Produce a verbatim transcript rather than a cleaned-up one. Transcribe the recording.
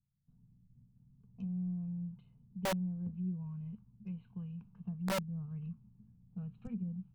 and doing a review on it, basically, because I've used it already, so it's pretty good.